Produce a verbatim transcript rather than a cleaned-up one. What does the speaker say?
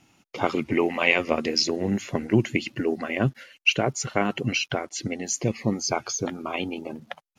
Karl Blomeyer war der Sohn von Ludwig Blomeyer, Staatsrat und Staatsminister von Sachsen-Meiningen.